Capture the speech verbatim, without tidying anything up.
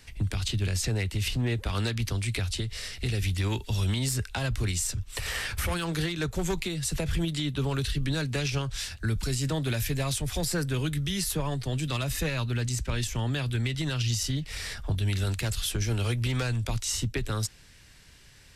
Une partie de la scène a été filmée par un habitant du quartier et la vidéo remise à la police. Florian Grill convoqué cet après-midi devant le tribunal d'Agen. Le président de la Fédération française de rugby sera entendu dans l'affaire de la disparition en mer de Mehdi Nargissi. En deux mille vingt-quatre, ce jeune rugbyman participait à un